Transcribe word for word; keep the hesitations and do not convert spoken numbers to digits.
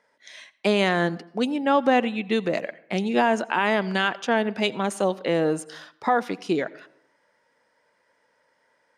And when you know better, you do better. And you guys, I am not trying to paint myself as perfect here.